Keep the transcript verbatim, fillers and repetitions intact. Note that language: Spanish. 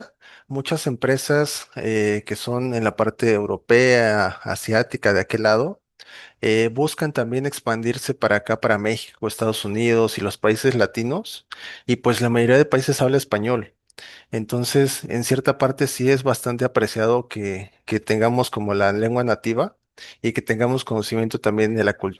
Muchas empresas eh, que son en la parte europea, asiática, de aquel lado, eh, buscan también expandirse para acá, para México, Estados Unidos y los países latinos, y pues la mayoría de países habla español. Entonces, en cierta parte sí es bastante apreciado que, que tengamos como la lengua nativa y que tengamos conocimiento también de la cultura